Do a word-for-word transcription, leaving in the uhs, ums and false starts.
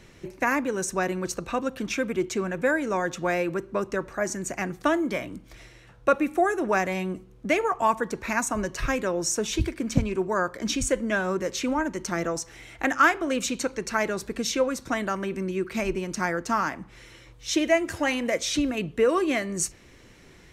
A fabulous wedding, which the public contributed to in a very large way with both their presence and funding. But before the wedding, they were offered to pass on the titles so she could continue to work. And she said no, that she wanted the titles. And I believe she took the titles because she always planned on leaving the U K the entire time. She then claimed that she made billions